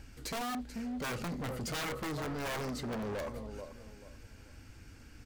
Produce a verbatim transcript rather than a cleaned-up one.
team that I think my photographers in the audience are going to love.